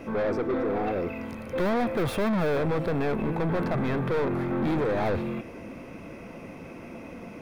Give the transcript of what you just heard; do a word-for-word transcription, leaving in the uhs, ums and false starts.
Todas las personas debemos tener un comportamiento ideal.